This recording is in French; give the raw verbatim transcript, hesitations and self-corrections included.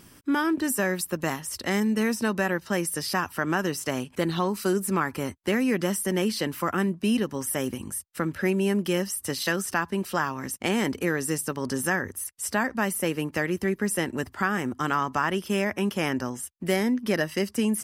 Mom deserves the best, and there's no better place to shop for Mother's Day than Whole Foods Market. They're your destination for unbeatable savings. From premium gifts to show-stopping flowers and irresistible desserts. Start by saving thirty-three percent with Prime on all body care and candles. Then get a fifteen